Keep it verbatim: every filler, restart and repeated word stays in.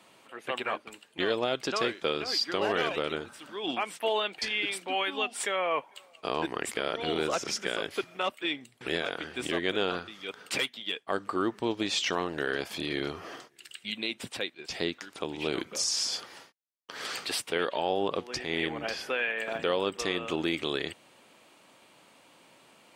For some reason. You're no, allowed to no, take those. No, Don't worry right. about it. It's the rules. I'm full MPing, boys. Let's go. Oh my it's god, who is I this guy? This nothing. Yeah, you're gonna... You're taking it. Our group will be stronger if you... You need to take this. Take the loots. Just They're all obtained... They're all obtained the... legally.